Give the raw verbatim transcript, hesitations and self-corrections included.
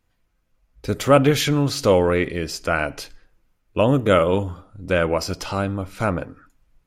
The traditional story is that long ago there was a time of famine.